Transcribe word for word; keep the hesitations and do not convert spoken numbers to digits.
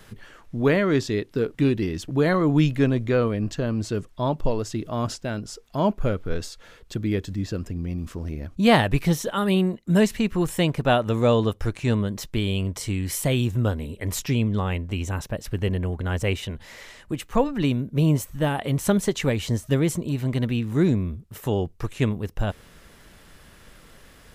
Where is it that good is? Where are we going to go in terms of our policy, our stance, our purpose to be able to do something meaningful here? Yeah, because, I mean, most people think about the role of procurement being to save money and streamline these aspects within an organisation, which probably means that in some situations there isn't even going to be room for procurement with purpose.